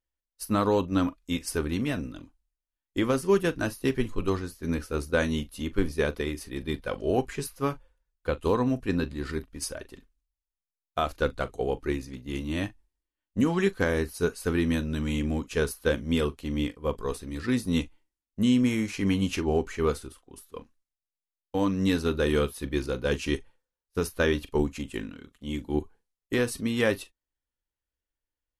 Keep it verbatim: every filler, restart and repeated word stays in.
с народным и современным, и возводят на степень художественных созданий типы, взятые из среды того общества, которому принадлежит писатель. Автор такого произведения не увлекается современными ему часто мелкими вопросами жизни, не имеющими ничего общего с искусством. Он не задает себе задачи составить поучительную книгу и осмеять